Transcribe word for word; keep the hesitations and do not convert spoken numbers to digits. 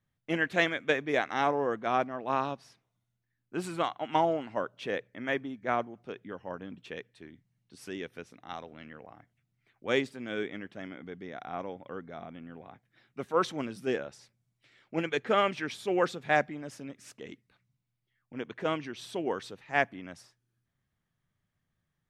entertainment may be an idol or a god in our lives. This is my own heart check, and maybe God will put your heart into check too to see if it's an idol in your life. Ways to know entertainment may be an idol or a god in your life. The first one is this. When it becomes your source of happiness and escape. When it becomes your source of happiness